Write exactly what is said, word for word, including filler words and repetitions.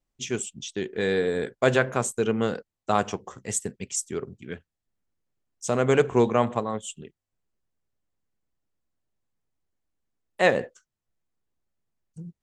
geçiyorsun. İşte e, bacak kaslarımı daha çok esnetmek istiyorum gibi. Sana böyle program falan sunuyor. Evet.